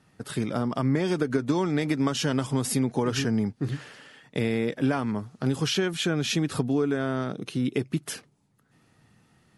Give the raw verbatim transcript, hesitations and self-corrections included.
התחיל, המרד הגדול נגד מה שאנחנו עשינו כל השנים. למה? אני חושב שאנשים התחברו אליה כי היא אפית,